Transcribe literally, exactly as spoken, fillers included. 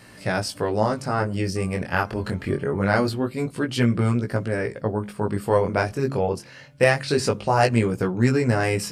Cast for a long time using an Apple computer. When I was working for Jim Boom, the company I worked for before I went back to the Golds, they actually supplied me with a really nice